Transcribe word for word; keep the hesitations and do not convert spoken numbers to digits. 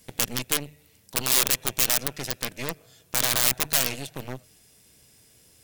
que permiten como recuperar lo que se perdió. Para la época de ellos, pues no.